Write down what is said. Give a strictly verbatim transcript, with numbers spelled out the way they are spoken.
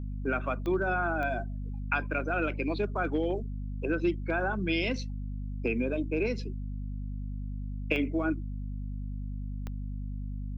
la factura atrasada, la que no se pagó, es decir, cada mes genera intereses. En cuanto